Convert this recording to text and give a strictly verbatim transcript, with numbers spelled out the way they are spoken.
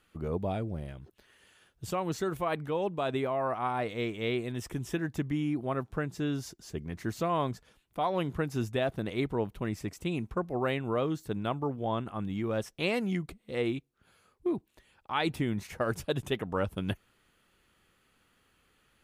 Go by Wham. The song was certified gold by the R I A A and is considered to be one of Prince's signature songs. Following Prince's death in April of twenty sixteen, Purple Rain rose to number one on the U S and U K whew, iTunes charts. I had to take a breath in there.